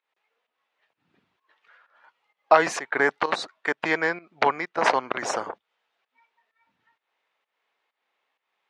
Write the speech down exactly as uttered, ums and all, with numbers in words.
Hay secretos que tienen bonita sonrisa.